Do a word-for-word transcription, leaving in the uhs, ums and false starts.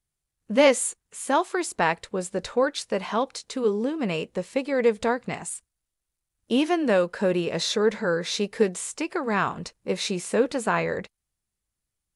This self-respect was the torch that helped to illuminate the figurative darkness. Even though Cody assured her she could stick around if she so desired.